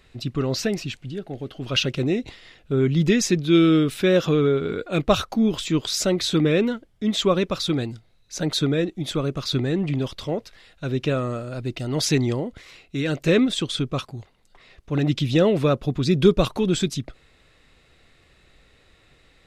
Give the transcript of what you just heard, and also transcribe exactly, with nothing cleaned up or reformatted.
un petit peu l'enseigne, si je puis dire, qu'on retrouvera chaque année. Euh, l'idée, c'est de faire euh, un parcours sur cinq semaines, une soirée par semaine. Cinq semaines, une soirée par semaine, d'une heure trente, avec un, avec un enseignant et un thème sur ce parcours. Pour l'année qui vient, on va proposer deux parcours de ce type.